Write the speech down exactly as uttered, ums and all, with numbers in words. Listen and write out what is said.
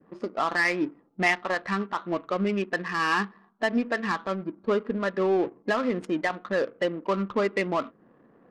รู้สึกอะไรแม้กระทั่งปักหมดก็ไม่มีปัญหาแต่มีปัญหาตอนหยิบถ้วยขึ้นมาดูแล้วเห็นสีดำเคลอะเต็มก้นถ้วยไปหมด